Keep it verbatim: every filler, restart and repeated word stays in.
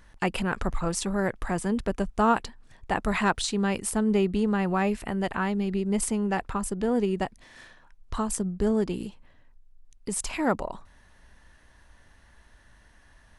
I cannot propose to her at present, but the thought that perhaps she might someday be my wife and that I may be missing that possibility, that possibility is terrible.